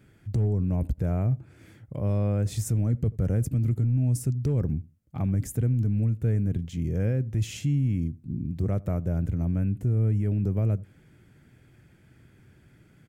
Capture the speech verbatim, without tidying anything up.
două noaptea uh, și să mă uit pe pereți pentru că nu o să dorm. Am extrem de multă energie, deși durata de antrenament e undeva la